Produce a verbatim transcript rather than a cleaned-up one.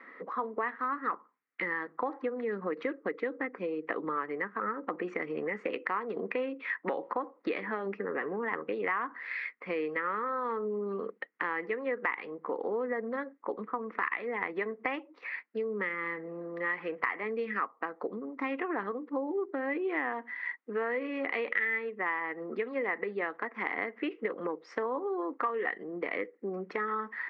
không quá khó học. À, code giống như hồi trước hồi trước á, thì tự mò thì nó khó, còn bây giờ thì nó sẽ có những cái bộ code dễ hơn khi mà bạn muốn làm cái gì đó. Thì nó à, giống như bạn của Linh á, cũng không phải là dân tech nhưng mà à, hiện tại đang đi học và cũng thấy rất là hứng thú với à, với a i, và giống như là bây giờ có thể viết được một số câu lệnh để cho